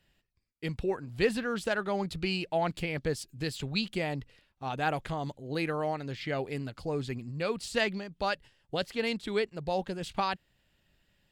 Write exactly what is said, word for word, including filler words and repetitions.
important visitors that are going to be on campus this weekend. Uh, that'll come later on in the show in the closing notes segment. But let's get into it in the bulk of this pod.